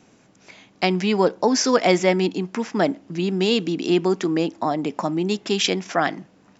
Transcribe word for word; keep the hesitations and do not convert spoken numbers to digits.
And we will also examine improvement we may be able to make on the communication front